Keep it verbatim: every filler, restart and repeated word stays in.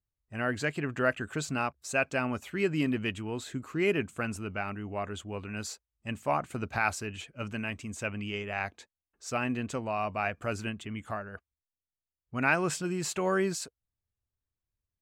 And our executive director, Chris Knopp, sat down with three of the individuals who created Friends of the Boundary Waters Wilderness and fought for the passage of the nineteen seventy-eight Act, signed into law by President Jimmy Carter. When I listen to these stories,